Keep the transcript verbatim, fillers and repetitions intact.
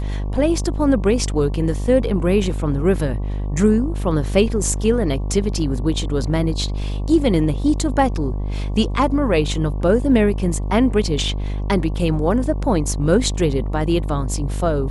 placed upon the breastwork in the third embrasure from the river, drew, from the fatal skill and activity with which it was managed, even in the heat of battle, the admiration of both Americans and British, and became one of the points most dreaded by the advancing foe.